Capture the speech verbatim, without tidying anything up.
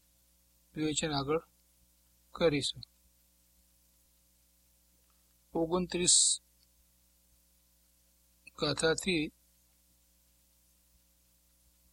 વિવેચન આગળ કરીશું. ઓગણત્રીસ ગાથાથી